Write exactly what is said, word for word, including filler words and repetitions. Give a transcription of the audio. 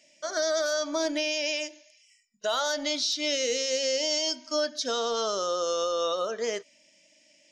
आमने दानिश को छोड़